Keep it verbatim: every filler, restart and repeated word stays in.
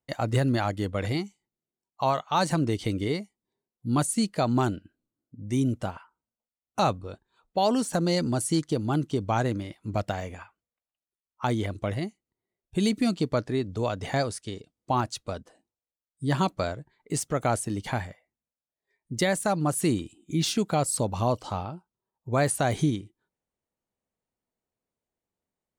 अध्ययन में आगे बढ़ें और आज हम देखेंगे मसीह का मन, दीनता। अब पौलुस हमें मसीह के मन के बारे में बताएगा। आइए हम पढ़ें फिलिपियों की पत्री दो अध्याय उसके पांच पद। यहां पर इस प्रकार से लिखा है, जैसा मसीह यीशु का स्वभाव था वैसा ही